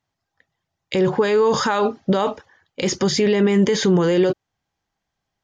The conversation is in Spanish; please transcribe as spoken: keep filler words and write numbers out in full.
El juego Hawk Dove es posiblemente su modelo.